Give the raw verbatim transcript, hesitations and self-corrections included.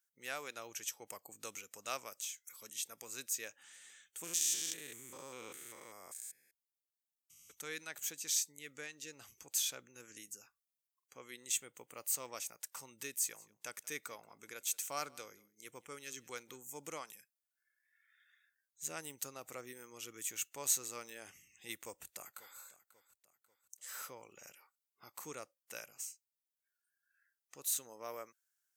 miały nauczyć chłopaków dobrze podawać, wychodzić na pozycję, tworzyć... To jednak przecież nie będzie nam potrzebne w lidze. Powinniśmy popracować nad kondycją i taktyką, aby grać twardo i nie popełniać błędów w obronie. Zanim to naprawimy, może być już po sezonie i po ptakach. Cholera, akurat teraz. Podsumowałem.